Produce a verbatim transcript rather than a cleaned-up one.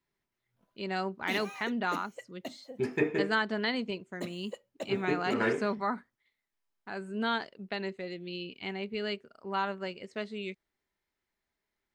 You know, I know PEMDAS, which has not done anything for me in my life right. so far, has not benefited me. And I feel like a lot of like, especially your